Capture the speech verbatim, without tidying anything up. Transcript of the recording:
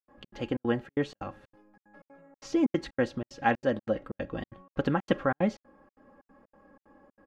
you're taking the win for yourself. Since it's Christmas, I decided to let Greg win. But to my surprise,